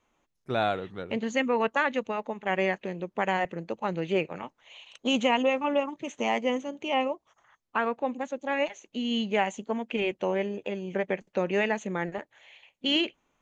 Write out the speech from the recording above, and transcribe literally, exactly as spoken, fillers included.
Claro, claro. Entonces en Bogotá yo puedo comprar el atuendo para de pronto cuando llego, ¿no? Y ya luego, luego que esté allá en Santiago, hago compras otra vez y ya así como que todo el, el repertorio de la semana. Y